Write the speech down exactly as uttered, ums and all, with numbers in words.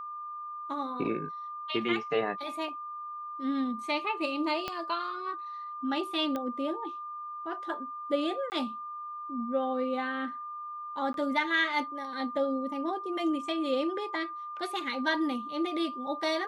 Ờ, Thì xe thì đi khách xe ê, xe ừm, xe khách thì em thấy, ơ, có mấy xe nổi tiếng này, có Thuận Tiến này, rồi, à, ờ, từ Gia Lai à, à, từ Thành phố Hồ Chí Minh thì xe gì em hông biết ta, có xe Hải Vân này, em thấy đi cũng ô kê lắm.